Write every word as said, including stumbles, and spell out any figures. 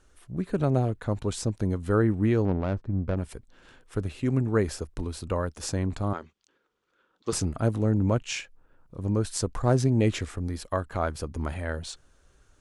we could now accomplish something of very real and lasting benefit for the human race of Pellucidar at the same time. Listen, I've learned much of a most surprising nature from these archives of the Mahars.